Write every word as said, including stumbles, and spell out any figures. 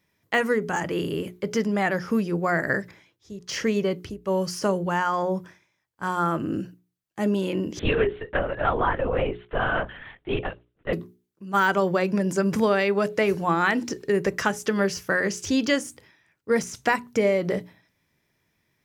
everybody, it didn't matter who you were. He treated people so well. Um, I mean, he was uh, in a lot of ways the the, uh, the model Wegmans employee, what they want, the customers first. He just respected